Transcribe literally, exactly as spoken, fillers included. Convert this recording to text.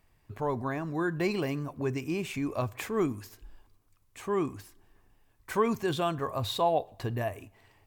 program, we're dealing with the issue of truth. Truth. Truth is under assault today.